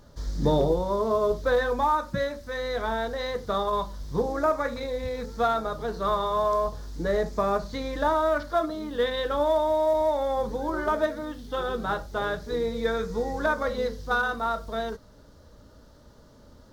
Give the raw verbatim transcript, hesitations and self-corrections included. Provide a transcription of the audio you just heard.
Mon père m'a fait faire un étang, vous la voyez, femme à présent, n'est pas si large comme il est long. Vous l'avez vu ce matin, fille, vous la voyez, femme à présent.